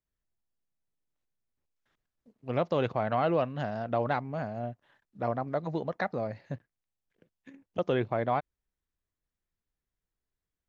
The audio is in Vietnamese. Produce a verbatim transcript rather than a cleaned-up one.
Lớp tôi thì khỏi nói luôn hả, đầu năm á hả, đầu năm đã có vụ mất cắp rồi. Lớp tôi thì khỏi nói.